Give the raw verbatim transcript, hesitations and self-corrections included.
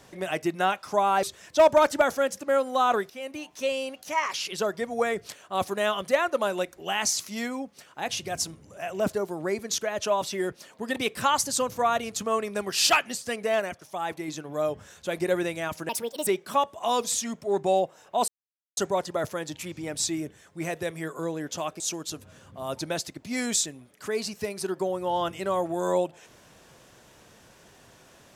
I did not cry. It's all brought to you by our friends at the Maryland Lottery. Candy Cane Cash is our giveaway uh, for now. I'm down to my like last few. I actually got some leftover Raven scratch-offs here. We're going to be at Costas on Friday in Timonium, and then we're shutting this thing down after five days in a row so I can get everything out for next week. It is a cup of soup or bowl. Also brought to you by our friends at G B M C, and we had them here earlier talking sorts of uh, domestic abuse and crazy things that are going on in our world.